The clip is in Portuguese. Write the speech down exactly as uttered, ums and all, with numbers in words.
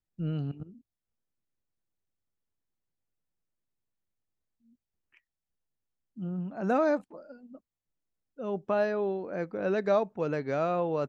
Uhum. Uhum. Ah, não, é, o pai é, o- é, é legal, pô, é legal.